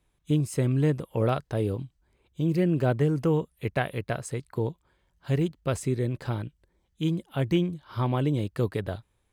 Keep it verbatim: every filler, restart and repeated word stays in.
ᱤᱧ ᱥᱮᱢᱞᱮᱫ ᱚᱲᱟᱜ ᱛᱟᱭᱚᱢ ᱤᱧᱨᱮᱱ ᱜᱟᱫᱮᱞ ᱫᱚ ᱮᱴᱟᱜ ᱮᱴᱟᱜ ᱥᱮᱡ ᱠᱚ ᱦᱤᱨᱤᱡ ᱯᱟᱹᱥᱤᱨᱮᱱ ᱠᱷᱟᱱ ᱤᱧ ᱟᱹᱰᱤ ᱦᱟᱢᱟᱞᱤᱧ ᱟᱹᱭᱠᱟᱹᱣ ᱠᱮᱫᱟ ᱾